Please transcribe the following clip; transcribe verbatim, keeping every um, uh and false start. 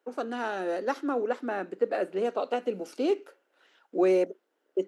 معروفة إنها لحمة ولحمة بتبقى اللي هي تقطيعة البفتيك وبت